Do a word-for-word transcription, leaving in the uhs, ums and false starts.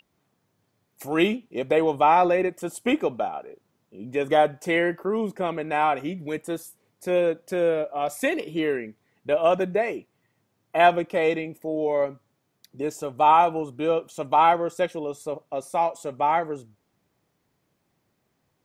free if they were violated to speak about it. You just got Terry Crews coming out. He went to to to a Senate hearing the other day, advocating for this survivors bill, survivor sexual assault survivors